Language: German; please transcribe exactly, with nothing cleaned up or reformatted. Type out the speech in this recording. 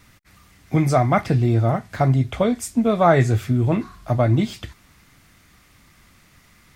Unser Mathelehrer kann die tollsten Beweise führen, aber nicht